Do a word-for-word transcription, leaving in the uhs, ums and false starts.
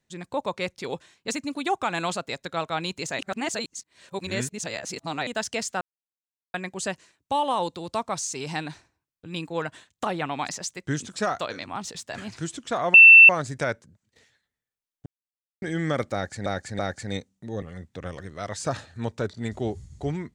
sinne koko ketjuun. Ja sitten niin jokainen osa, tietty, alkaa nitissä. Ei tässä kestää ennen kuin se palautuu takaisin siihen niin kuin taianomaisesti sä, toimimaan systeemiin. Pystytkö sä avaamaan sitä, että ymmärtääkseni, lääkseni, voi olla nyt todellakin väärässä, mutta että niin kuin, kun